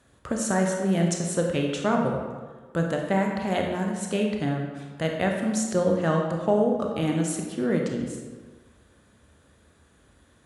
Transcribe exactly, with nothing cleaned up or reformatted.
precisely anticipate trouble, but the fact had not escaped him that Ephraim still held the whole of Anna's securities.